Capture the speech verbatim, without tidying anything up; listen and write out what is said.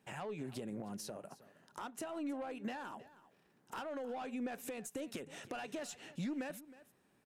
hell you're getting Juan Soto. I'm telling you right now. I don't know why you Met fans think it, but I guess you Met